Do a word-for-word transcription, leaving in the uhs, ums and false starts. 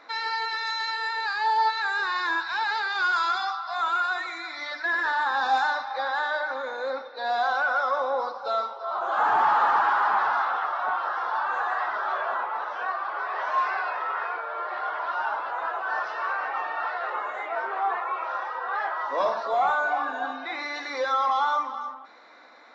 وصل